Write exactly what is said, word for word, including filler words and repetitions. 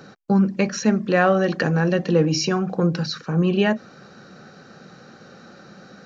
un ex empleado del canal de televisión junto a su familia